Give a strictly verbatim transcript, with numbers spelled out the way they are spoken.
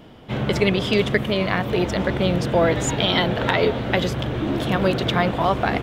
It's going to be huge for Canadian athletes and for Canadian sports, and I, I just can't wait to try and qualify.